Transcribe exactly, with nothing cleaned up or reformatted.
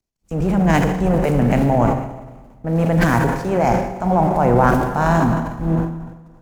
สิ่งที่ทำงานทุกที่มันเป็นเหมือนกันหมดมันมีปัญหาทุกที่แหละต้องลองปล่อยวางบ้าง